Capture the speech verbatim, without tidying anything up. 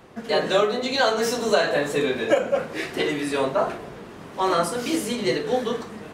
Yani dördüncü gün anlaşıldı zaten sebebi televizyonda. Ondan sonra biz zilleri bulduk.